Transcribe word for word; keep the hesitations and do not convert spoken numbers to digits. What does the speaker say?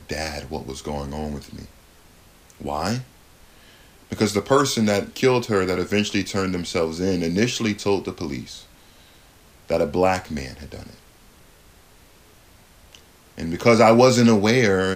Dad what was going on with me. Why? Because the person that killed her, that eventually turned themselves in, initially told the police that a black man had done it. And because I wasn't aware